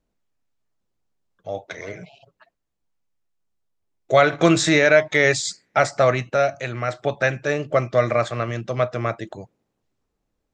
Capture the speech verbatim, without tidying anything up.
Ok. ¿Cuál considera que es hasta ahorita el más potente en cuanto al razonamiento matemático?